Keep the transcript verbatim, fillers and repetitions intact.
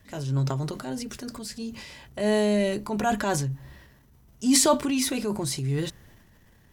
casas não estavam tão caras e portanto consegui uh, comprar casa. E só por isso é que eu consigo viver.